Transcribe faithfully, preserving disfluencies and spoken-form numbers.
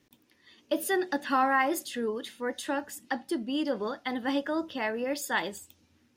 It is an authorized route for trucks up to B double and vehicle carrier size.